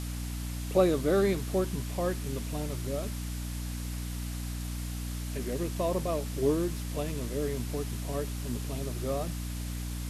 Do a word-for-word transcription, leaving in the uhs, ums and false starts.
play a very important part in the plan of God? Have you ever thought about words playing a very important part in the plan of God?